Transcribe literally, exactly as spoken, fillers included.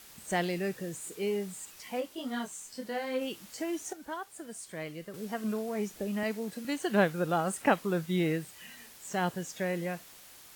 Sally Lucas is taking us today to some parts of Australia that we haven't always been able to visit over the last couple of years. South Australia,